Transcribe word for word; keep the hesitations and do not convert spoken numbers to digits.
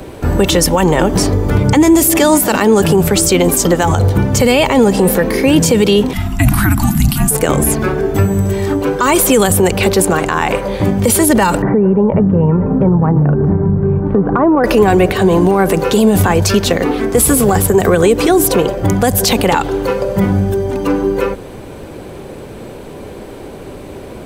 which is OneNote, and then the skills that I'm looking for students to develop. Today, I'm looking for creativity and critical thinking skills. I see a lesson that catches my eye. This is about creating a game in OneNote. Since I'm working on becoming more of a gamified teacher, this is a lesson that really appeals to me. Let's check it out.